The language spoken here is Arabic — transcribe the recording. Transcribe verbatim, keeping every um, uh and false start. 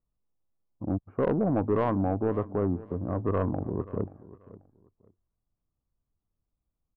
وما شاء الله ما بيراعي الموضوع ده كويس يعني، اه بيراعي الموضوع ده كويس.